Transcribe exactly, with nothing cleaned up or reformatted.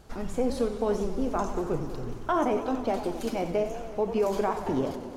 în sensul pozitiv al cuvântului. Are tot ceea ce ține de o biografie.